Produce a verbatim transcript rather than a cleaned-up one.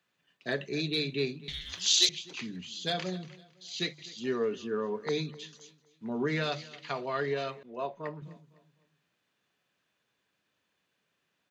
at eight eight eight, six two seven, six zero zero eight. Maria, how are you? Welcome.